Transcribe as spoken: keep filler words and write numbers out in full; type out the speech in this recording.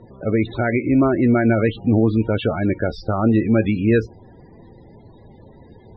Aber ich trage immer in meiner rechten Hosentasche eine Kastanie, immer die erste.